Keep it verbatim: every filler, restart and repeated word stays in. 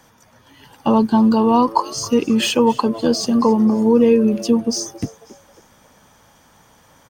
Abaganga bakoze ibishoboka byose ngo bamuvure biba iby'ubusa.